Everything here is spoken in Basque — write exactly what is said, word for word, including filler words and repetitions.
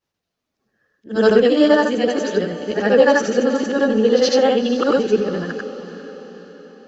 Norvegia idatzi zituen, eta berak zuzendu zituen ingelesera eginiko filmenak.